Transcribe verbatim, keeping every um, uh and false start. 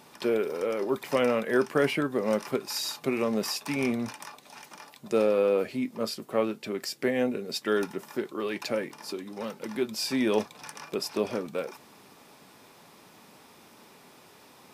uh, worked fine on air pressure, but when I put put it on the steam, the heat must have caused it to expand and it started to fit really tight. So you want a good seal but still have that